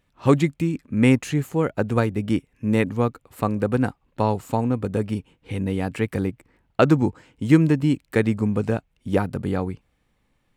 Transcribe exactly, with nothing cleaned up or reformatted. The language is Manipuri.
ꯍꯧꯖꯤꯛꯇꯤ ꯃꯦ ꯊ꯭ꯔꯤ ꯐꯣꯔ ꯑꯗ꯭ꯋꯥꯏꯗꯒꯤ ꯅꯦꯠꯋꯔꯛ ꯐꯪꯗꯕꯅ ꯄꯥꯎ ꯐꯥꯎꯅꯕꯗꯒꯤ ꯍꯦꯟꯅ ꯌꯥꯗ꯭ꯔꯦ ꯀꯂꯤꯛ꯫ ꯑꯗꯨꯕꯨ ꯌꯨꯝꯗꯗꯤ ꯀꯔꯤꯒꯨꯝꯕꯗ ꯌꯥꯗꯕ ꯌꯥꯎꯏ꯫